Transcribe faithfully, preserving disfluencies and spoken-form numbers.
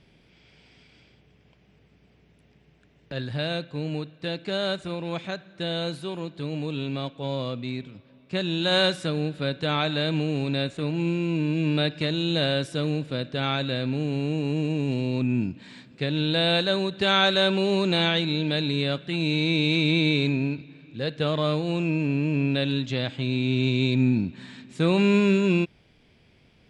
ألهاكم التكاثر حتى زرتم المقابر كلا سوف تعلمون ثم كلا سوف تعلمون كلا لو تعلمون علم اليقين لترون الجحيم ثم